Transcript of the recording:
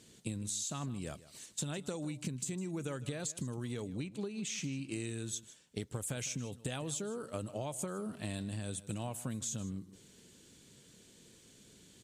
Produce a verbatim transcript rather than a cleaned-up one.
insomnia. Tonight, though, we continue with our guest, Maria Wheatley. She is a professional dowser, an author, and has been offering some